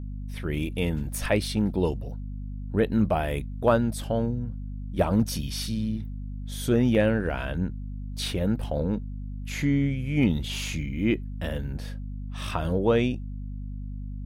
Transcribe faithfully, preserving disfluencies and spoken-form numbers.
three in Caixin Global, written by Guan Cong, Yang Jixi, Sun Yanran, Qian Tong, Qu Yunxu, and Han Wei.